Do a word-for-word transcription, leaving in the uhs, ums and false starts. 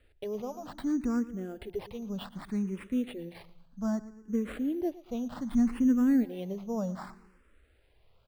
It was almost too dark now to distinguish the stranger's features, but there seemed a faint suggestion of irony in his voice.